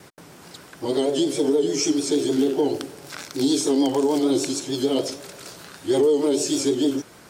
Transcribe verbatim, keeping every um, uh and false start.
Наградившим выдающимся земляком, министром обороны Российской Федерации, героем России Сергеем